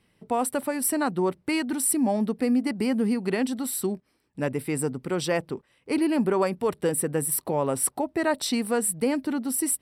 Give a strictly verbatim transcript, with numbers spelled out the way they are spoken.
A proposta foi o senador Pedro Simon, do P M D B do Rio Grande do Sul. Na defesa do projeto, ele lembrou a importância das escolas cooperativas dentro do sistema